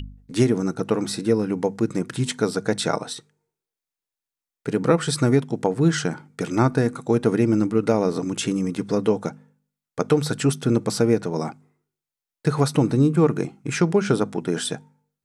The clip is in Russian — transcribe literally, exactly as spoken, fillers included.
Дерево, на котором сидела любопытная птичка, закачалось. Перебравшись на ветку повыше, пернатая какое-то время наблюдала за мучениями диплодока, потом сочувственно посоветовала: «Ты хвостом-то не дергай, еще больше запутаешься.